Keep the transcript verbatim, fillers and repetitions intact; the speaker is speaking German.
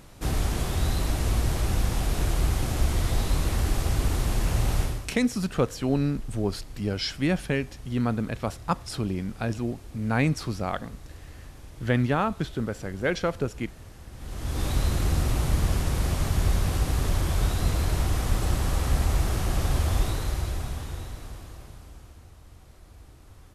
Kennst du Situationen, wo es dir schwerfällt, jemandem etwas abzulehnen, also Nein zu sagen? Wenn ja, bist du in bester Gesellschaft, das geht.